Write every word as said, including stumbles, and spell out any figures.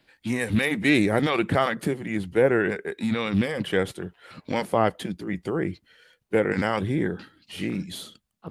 Yeah, maybe. I know the connectivity is better, uh, you know, in Manchester, one five two three three, better than out here. Jeez.